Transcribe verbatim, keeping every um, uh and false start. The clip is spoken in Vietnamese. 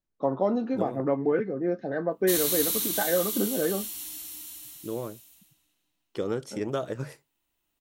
Còn có những cái bản hợp đồng mới kiểu như thằng Mbappé nó về nó có chịu chạy đâu, nó cứ đứng ở đấy thôi. Đúng rồi, kiểu nó chiến đợi thôi.